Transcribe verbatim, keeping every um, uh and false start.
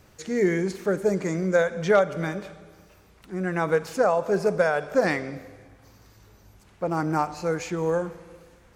excused for thinking that judgment in and of itself is a bad thing, but I'm not so sure.